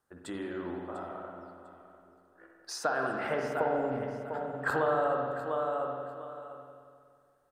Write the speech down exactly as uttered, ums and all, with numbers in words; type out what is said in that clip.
do uh, silent headphone club, club.